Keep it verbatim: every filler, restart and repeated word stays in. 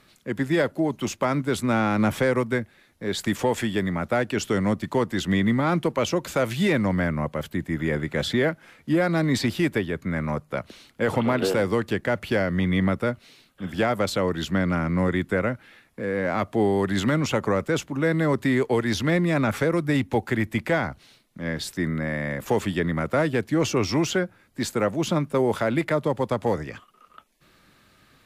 επειδή ακούω τους πάντες να αναφέρονται στη Φόφη Γεννηματά και στο ενωτικό της μήνυμα, αν το Πασόκ θα βγει ενωμένο από αυτή τη διαδικασία ή αν ανησυχείτε για την ενότητα. Έχω μάλιστα εδώ και κάποια μηνύματα, διάβασα ορισμένα νωρίτερα, ε, από ορισμένους ακροατές που λένε ότι ορισμένοι αναφέρονται υποκριτικά ε, στην ε, Φόφη Γεννηματά, γιατί όσο ζούσε της τραβούσαν το χαλί κάτω από τα πόδια.